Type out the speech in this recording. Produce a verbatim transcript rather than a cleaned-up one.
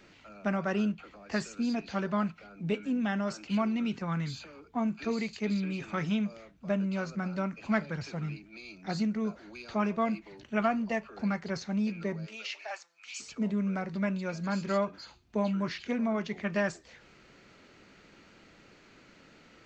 بنابراین تصمیم طالبان به این معناست که ما نمیتوانیم آنطوری که میخواهیم به نیازمندان کمک برسانیم. از این رو طالبان روند کمک رسانی به بیش از بیست میلیون مردم نیازمند را با مشکل مواجه کرده است